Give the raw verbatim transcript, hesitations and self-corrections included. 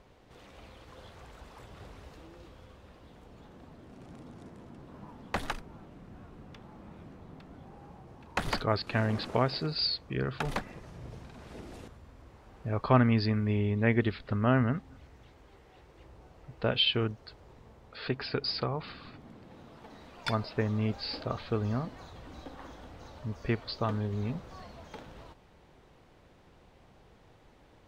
This guy's carrying spices, beautiful. Our economy is in the negative at the moment. That should fix itself once their needs start filling up and people start moving in.